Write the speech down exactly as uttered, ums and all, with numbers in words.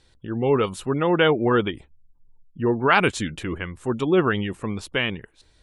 Your motives were no doubt worthy. Your gratitude to him for delivering you from the Spaniards